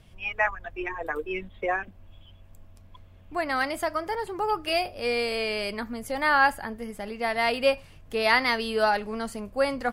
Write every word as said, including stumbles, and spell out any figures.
Daniela, buenos días a la audiencia. Bueno, Vanessa, contanos un poco que eh, nos mencionabas antes de salir al aire que han habido algunos encuentros